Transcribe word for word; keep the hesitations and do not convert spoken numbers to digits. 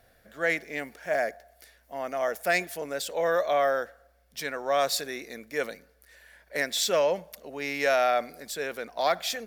great impact on our thankfulness or our generosity in giving. And so we, um, instead of an auction,